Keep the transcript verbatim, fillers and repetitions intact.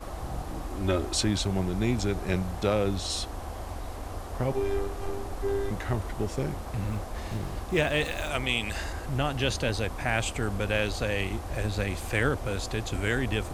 see someone that needs it and does probably an uncomfortable thing. Mm-hmm. Yeah, I mean, not just as a pastor, but as a as a therapist, it's very difficult.